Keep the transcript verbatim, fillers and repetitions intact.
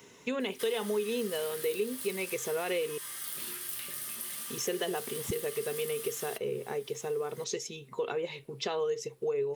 Y una historia muy linda donde Link tiene que salvar el... Y Zelda es la princesa que también hay que, eh, hay que salvar. No sé si habías escuchado de ese juego.